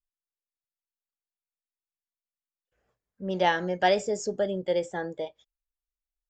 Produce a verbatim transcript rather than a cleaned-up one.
Mira, me parece súper interesante.